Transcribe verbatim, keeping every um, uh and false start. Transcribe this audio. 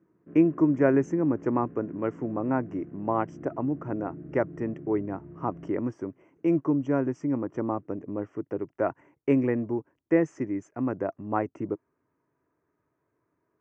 ꯏꯪ ꯀꯨꯝꯖꯥ ꯂꯤꯁꯤꯡ ꯑꯃ ꯆꯃꯥꯄꯟ ꯃꯔꯐꯨ ꯃꯉꯥꯒꯤ ꯃꯥꯔꯆꯇ ꯑꯃꯨꯛ ꯍꯟꯅ ꯀꯦꯞꯇꯦꯟ ꯑꯣꯏꯅ ꯍꯥꯞꯈꯤ ꯑꯃꯁꯨꯡ ꯏꯪ ꯀꯨꯝꯖꯥ ꯂꯤꯁꯤꯡ ꯑꯃ ꯆꯃꯥꯄꯟ ꯃꯔꯐꯨ ꯇꯔꯨꯛꯇ ꯏꯪꯂꯦꯟꯕꯨ ꯇꯦꯁꯠ ꯁꯤꯔꯤꯖ ꯑꯃꯗ ꯃꯥꯏꯊꯤꯕ